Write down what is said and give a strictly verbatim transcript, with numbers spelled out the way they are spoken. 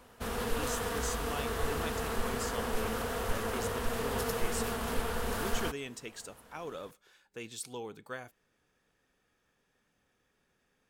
this, this might, they might take away something that is the core basic. Witcher, they didn't take stuff out of, they just lowered the graphics.